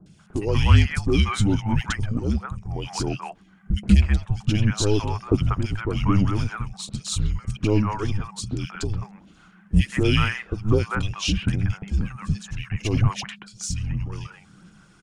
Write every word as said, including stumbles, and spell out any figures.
Pelagie plates was returned myself. It can continue further by bringing elements to smooth young elements to their tongue. If they have left unshaken any benefits which I wish to see remain.